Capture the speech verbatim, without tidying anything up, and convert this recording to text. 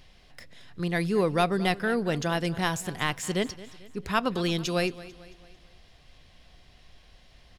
I mean, are you a rubbernecker when driving past an accident? You probably enjoy